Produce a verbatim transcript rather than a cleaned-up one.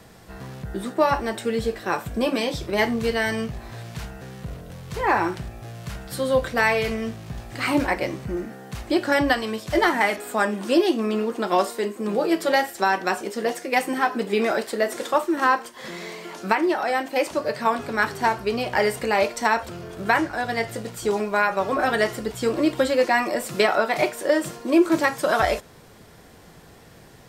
super natürliche Kraft. Nämlich werden wir dann ja, zu so kleinen Geheimagenten. Wir können dann nämlich innerhalb von wenigen Minuten rausfinden, wo ihr zuletzt wart, was ihr zuletzt gegessen habt, mit wem ihr euch zuletzt getroffen habt, wann ihr euren Facebook-Account gemacht habt, wen ihr alles geliked habt, wann eure letzte Beziehung war, warum eure letzte Beziehung in die Brüche gegangen ist, wer eure Ex ist. Nehmt Kontakt zu eurer Ex.